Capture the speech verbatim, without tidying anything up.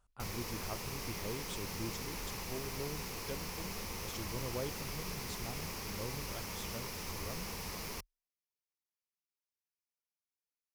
And would you have me behave so brutally to poor Lord Devonport as to run away from him in this manner the moment I have strength to run?